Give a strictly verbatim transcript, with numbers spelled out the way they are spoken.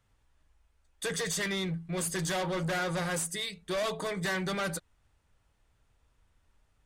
تو که چنین مستجاب الدعوه هستی دعا کن گندمت